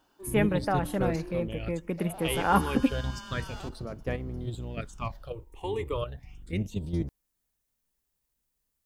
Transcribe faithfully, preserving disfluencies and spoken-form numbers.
Siempre estaba lleno de gente, qué, qué tristeza. A online journalist place that talks about gaming news and all that stuff called Polygon interviewed